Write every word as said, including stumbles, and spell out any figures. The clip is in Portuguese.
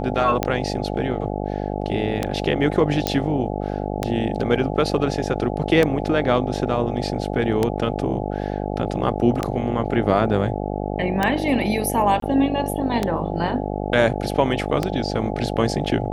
poder dar ela para ensino superior. Porque acho que é meio que o objetivo de, da maioria do pessoal da licenciatura, porque é muito legal você dar aula no ensino superior, tanto, tanto na pública como na privada, vai. Eu imagino. E o salário também deve ser melhor, né? É, principalmente por causa disso. É um principal incentivo.